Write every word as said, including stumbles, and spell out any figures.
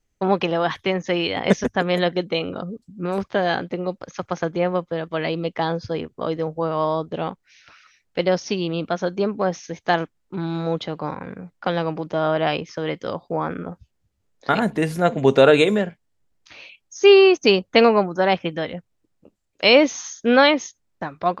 como que lo gasté enseguida. Eso es también lo que tengo. Me gusta, tengo esos pasatiempos, pero por ahí me canso y voy de un juego a otro. Pero sí, mi pasatiempo es estar mucho con, con la computadora y sobre todo jugando. Sí. Ah, ¿tienes una computadora gamer? Sí, sí, tengo computadora de escritorio. Es, no es tampoco